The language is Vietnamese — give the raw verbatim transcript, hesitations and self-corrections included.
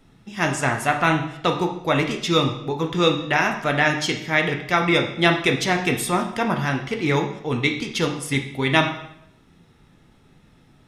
Hàng giả gia tăng, Tổng cục Quản lý Thị trường, Bộ Công Thương đã và đang triển khai đợt cao điểm nhằm kiểm tra kiểm soát các mặt hàng thiết yếu, ổn định thị trường dịp cuối năm.